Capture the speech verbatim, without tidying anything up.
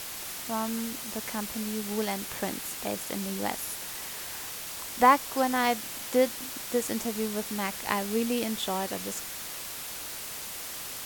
from the company Wool and Prints based in the U S. Back when I did this interview with Mac, I really enjoyed our, dis